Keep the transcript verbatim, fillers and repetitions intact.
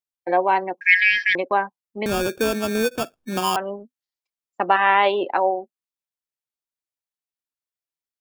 แต่ละวันแบบ เรียกว่า เหนื่อยเหลือเกินวันนี้ก็นอน สบาย เอา